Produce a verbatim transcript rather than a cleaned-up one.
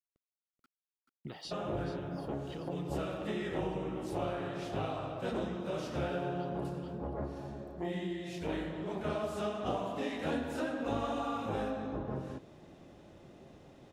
Uns hat Tirol zwei Staaten unterstellt, wie streng und grausam auch die Grenzen waren.